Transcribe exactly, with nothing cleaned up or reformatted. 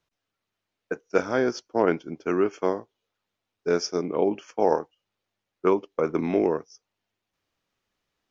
At the highest point in Tarifa there is an old fort, built by the Moors.